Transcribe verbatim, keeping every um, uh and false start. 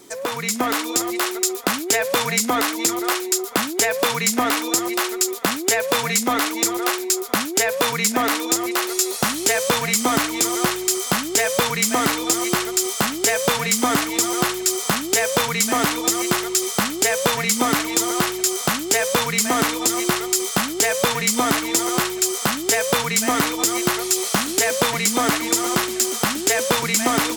That booty